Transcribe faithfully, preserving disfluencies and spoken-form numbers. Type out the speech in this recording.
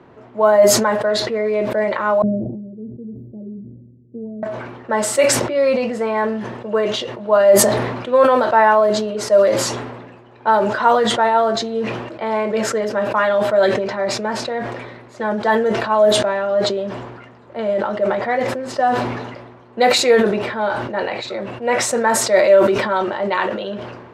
was my first period for an hour. My sixth period exam, which was dual enrollment biology, so it's um, college biology, and basically it's my final for like the entire semester. So now I'm done with college biology, and I'll get my credits and stuff. Next year it'll become, not next year, next semester it'll become anatomy.